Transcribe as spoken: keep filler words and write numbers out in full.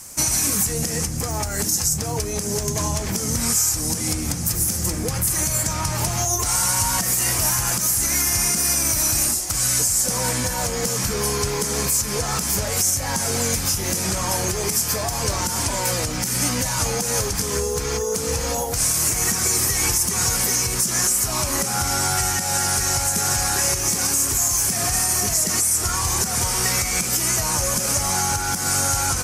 And it burns, just knowing we'll all lose sleep. For once in our whole lives it had to see. So now we'll go to a place that we can always call our home. And now we'll go, and everything's gonna be just alright. Everything's gonna be just okay. Just know that we'll make it out alive.